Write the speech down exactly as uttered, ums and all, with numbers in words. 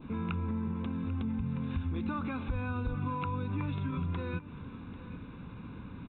Mais tant qu'à faire le beau et Dieu sur terre.